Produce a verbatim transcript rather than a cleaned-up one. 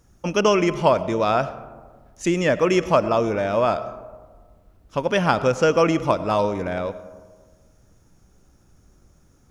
ผมก็โดนรีพอร์ตดิวะซีเนียร์ก็รีพอร์ตเราอยู่แล้วอ่ะเขาก็ไปหาเพอร์เซอร์ก็รีพอร์ตเราอยู่แล้ว